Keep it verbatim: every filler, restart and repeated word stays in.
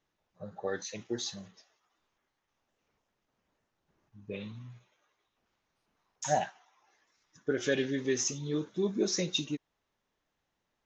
Concordo cem por cento. Bem... É. Você prefere viver sem YouTube ou sem TikTok?